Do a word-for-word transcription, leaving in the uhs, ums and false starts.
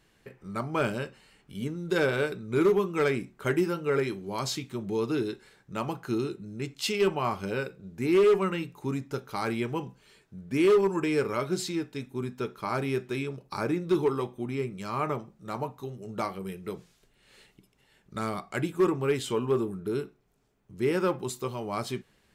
நம்ம இந்த நிருபங்களை கடிதங்களை வாசிக்கும்போது நமக்கு நிச்சயமாக தேவனை குறித்த காரியமும் தேவனுடைய ரகசியத்தை குறித்த காரியத்தையும் அறிந்து கொள்ளக்கூடிய ஞானம் நமக்கும் உண்டாக வேண்டும். நான் அடிக்கொரு முறை சொல்வது உண்டு, வேத புஸ்தகம் வாசி